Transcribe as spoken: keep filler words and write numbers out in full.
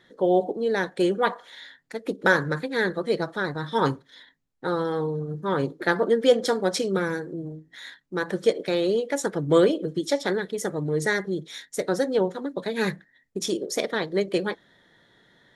cố cũng như là kế hoạch các kịch bản mà khách hàng có thể gặp phải và hỏi ờ, hỏi cán bộ nhân viên trong quá trình mà mà thực hiện cái các sản phẩm mới, bởi vì chắc chắn là khi sản phẩm mới ra thì sẽ có rất nhiều thắc mắc của khách hàng, thì chị cũng sẽ phải lên kế hoạch